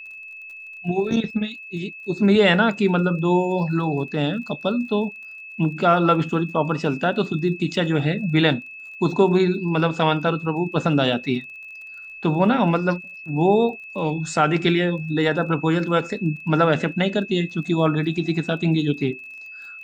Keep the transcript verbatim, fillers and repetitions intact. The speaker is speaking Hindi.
मूवी इसमें ये- उसमें ये है ना कि मतलब दो लोग होते हैं कपल, तो उनका लव स्टोरी प्रॉपर चलता है, तो सुदीप किच्चा जो है विलन, उसको भी मतलब समांता रुद्र प्रभु पसंद आ जाती है। तो वो ना मतलब वो अ, शादी के लिए ले जाता है प्रपोजल, तो वो accept- मतलब एक्सेप्ट नहीं करती है क्योंकि वो ऑलरेडी किसी के साथ इंगेज होती है।